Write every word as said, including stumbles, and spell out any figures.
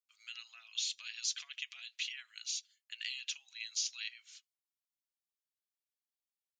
of Menelaus by his concubine Pieris, an Aetolian slave.